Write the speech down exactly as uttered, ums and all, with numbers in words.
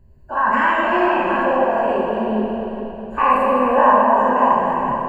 ก่อนหน้านี้ไม่เห็นทำปกติดีใครจะไปรู้ล่ะว่าเขาทำแบบนั้น